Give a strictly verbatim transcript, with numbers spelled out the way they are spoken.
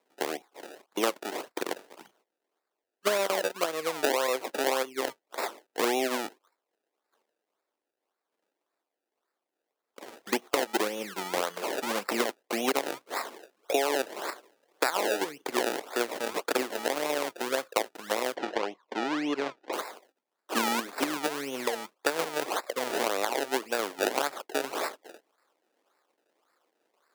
E a porta? Não, mas eu não gosto, olha. Eu... Victor Brand, mano, uma criatura colossal entre os três metros, sete metros de altura, que vivem em montanhas com relevos nevásticos.